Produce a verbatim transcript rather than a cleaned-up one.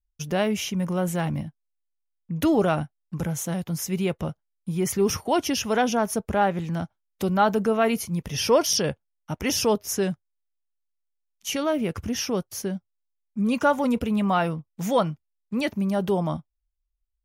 блуждающими глазами. «Дура!» — бросает он свирепо. «Если уж хочешь выражаться правильно, то надо говорить не пришедшие, а пришедцы». «Человек пришедцы». «Никого не принимаю. Вон! Нет меня дома».